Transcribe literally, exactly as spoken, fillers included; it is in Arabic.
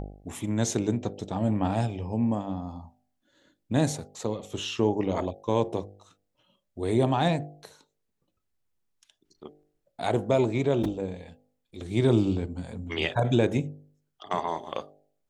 وفي الناس اللي انت بتتعامل معاها اللي هم ناسك، سواء في الشغل علاقاتك، وهي معاك. عارف بقى الغيرة ال- الغيرة ال- مياه. الهبلة دي اه اه